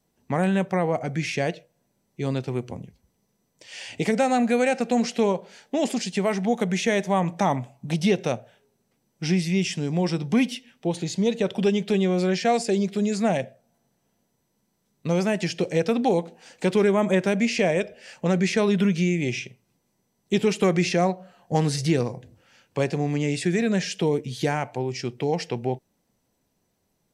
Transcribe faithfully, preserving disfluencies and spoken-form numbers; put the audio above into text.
Моральное право обещать, и Он это выполнит. И когда нам говорят о том, что, ну, слушайте, ваш Бог обещает вам там, где-то, жизнь вечную, может быть, после смерти, откуда никто не возвращался и никто не знает. Но вы знаете, что этот Бог, который вам это обещает, Он обещал и другие вещи. И то, что обещал, Он сделал. Поэтому у меня есть уверенность, что я получу то, что Бог